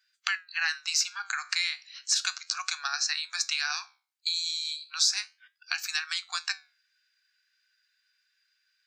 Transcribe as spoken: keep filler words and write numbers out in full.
grandísima. Creo que es el capítulo que más he investigado y no sé, al final me di cuenta